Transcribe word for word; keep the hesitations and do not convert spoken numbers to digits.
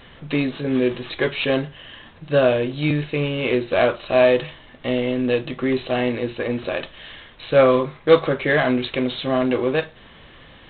these in the description. The U thingy is the outside, and the degree sign is the inside. So, real quick here, I'm just going to surround it with it.